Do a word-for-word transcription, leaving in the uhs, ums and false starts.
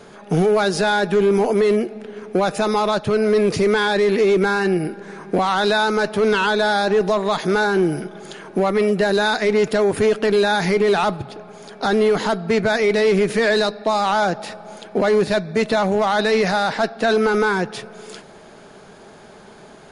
هو زاد المؤمن وثمرة من ثمار الإيمان وعلامة على رضا الرحمن، ومن دلائل توفيق الله للعبد أن يحبب إليه فعل الطاعات ويثبته عليها حتى الممات.